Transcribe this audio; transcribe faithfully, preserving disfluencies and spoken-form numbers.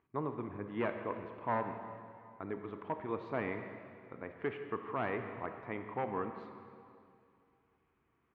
None of them had yet got his pardon, and it was a popular saying that they fished for prey like tame cormorants.